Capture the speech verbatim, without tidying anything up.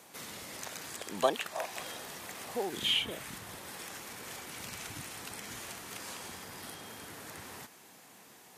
Bunch of, holy shit.